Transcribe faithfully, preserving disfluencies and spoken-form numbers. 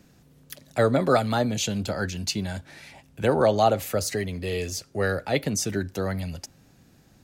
I remember on my mission to Argentina, there were a lot of frustrating days where I considered throwing in the